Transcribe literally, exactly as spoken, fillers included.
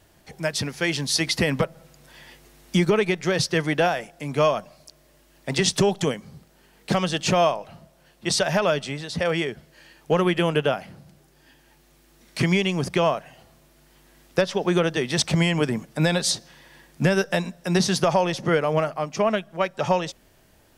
And that's in Ephesians six ten. But you've got to get dressed every day in God and just talk to him. Come as a child. Just say, hello, Jesus, how are you? What are we doing today? Communing with God. That's what we've got to do. Just commune with him. And then it's, and, and this is the Holy Spirit. I want to, I'm trying to wake the Holy Spirit.